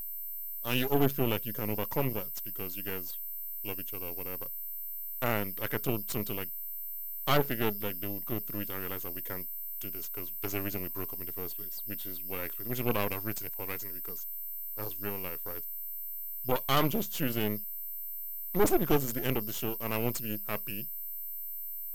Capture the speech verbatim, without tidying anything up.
And you always feel like you can overcome that because you guys love each other or whatever. And like I told Tonto, like, I figured like they would go through it and realize that we can't do this because there's a reason we broke up in the first place, which is what I expected, which is what I would have written if I was writing it, because that's real life, right? But I'm just choosing, mostly because it's the end of the show and I want to be happy,